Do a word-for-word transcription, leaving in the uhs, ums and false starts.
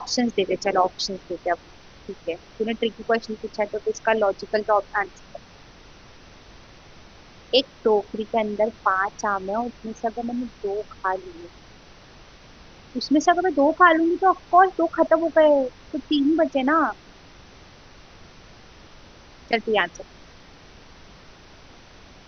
Options देते, चलो options देते अब, ठीक है तूने ट्रिकी क्वेश्चन पूछा है तो इसका लॉजिकल तो आंसर। एक टोकरी के अंदर पांच आम है, उसमें से अगर मैंने दो खा लिए, उसमें से अगर मैं दो खा लूंगी तो ऑफकोर्स दो खत्म हो गए, तो तीन बचे ना। चल तू आंसर